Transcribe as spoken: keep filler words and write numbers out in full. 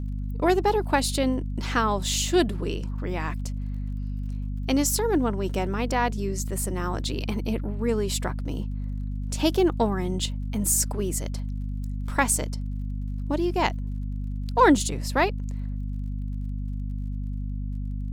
Or the better question, how should we react? In his sermon one weekend, my dad used this analogy, and it really struck me. Take an orange and squeeze it. Press it. What do you get? Orange juice, right?